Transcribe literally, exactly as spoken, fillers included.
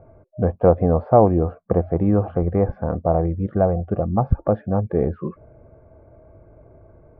Nuestros dinosaurios preferidos regresan para vivir la aventura más apasionante de sus